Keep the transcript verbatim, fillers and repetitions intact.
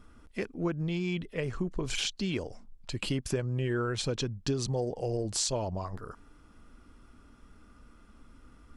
It would need a hoop of steel to keep them near such a dismal old sawmonger.